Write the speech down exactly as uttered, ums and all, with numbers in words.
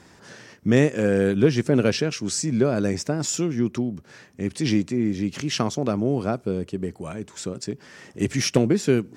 Mais euh, là, j'ai fait une recherche aussi, là, à l'instant, sur YouTube. Et puis, j'ai été, j'ai écrit chansons d'amour, rap euh, québécois et tout ça, tu sais. Et puis, je suis tombé sur